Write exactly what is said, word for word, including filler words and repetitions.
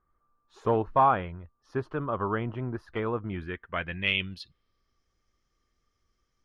Solfaing, system of arranging the scale of music by the names